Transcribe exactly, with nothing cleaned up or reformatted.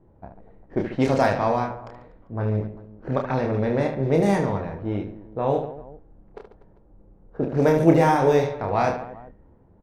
คือพี่เข้าใจป่ะว่ามันคืออะไรมันไม่ไม่แน่นอนอ่ะพี่แล้วคือคือแม่งพูดยากเว้ยแต่ว่า